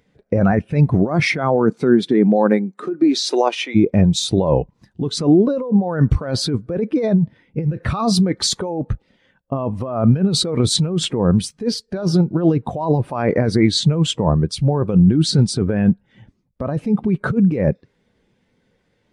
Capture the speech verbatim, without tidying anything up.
And I think rush hour Thursday morning could be slushy and slow. Looks a little more impressive, but again, in the cosmic scope of uh, Minnesota snowstorms, this doesn't really qualify as a snowstorm. It's more of a nuisance event, but I think we could get